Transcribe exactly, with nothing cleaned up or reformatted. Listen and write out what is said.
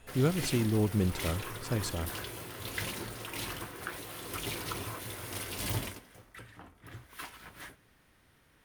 If you ever see Lord Minto, say so.